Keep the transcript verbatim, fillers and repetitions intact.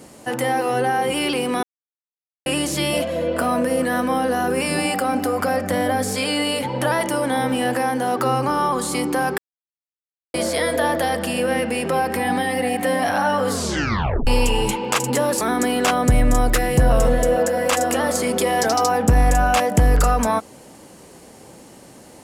Te hago la dilima y si combinamos la B B con tu cartera C D. Tráete una amiga que ando con O C. Y siéntate aquí, baby, pa' que me grite house. Y yo sé a mí lo mismo que yo, que si quiero volver a verte como